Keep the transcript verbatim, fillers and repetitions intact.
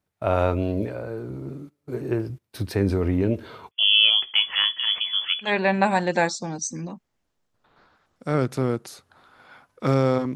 ähm, äh, zu zensurieren. Nerelerinde halleder sonrasında. Evet, evet. Ee,